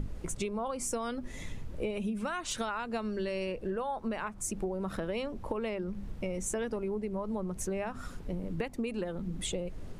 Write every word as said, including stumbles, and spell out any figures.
ג'ים מוריסון היווה השראה גם ללא מעט סיפורים אחרים, כולל סרט הוליוודי מאוד מאוד מצליח, בית מידלר, ש...